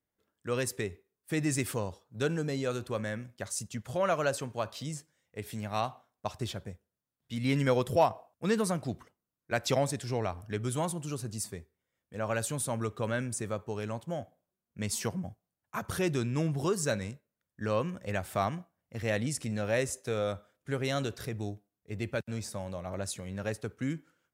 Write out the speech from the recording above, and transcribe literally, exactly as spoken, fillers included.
Le respect. Fais des efforts, donne le meilleur de toi-même, car si tu prends la relation pour acquise, elle finira par t'échapper. Pilier numéro trois. On est dans un couple. L'attirance est toujours là, les besoins sont toujours satisfaits. Mais la relation semble quand même s'évaporer lentement, mais sûrement. Après de nombreuses années, l'homme et la femme réalisent qu'il ne reste euh, plus rien de très beau et d'épanouissant dans la relation. Il ne reste plus